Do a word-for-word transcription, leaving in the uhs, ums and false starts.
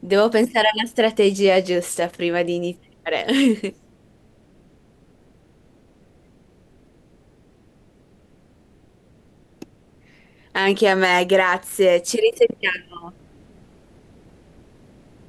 Devo pensare alla strategia giusta prima di iniziare. Anche a me, grazie. Ci risentiamo.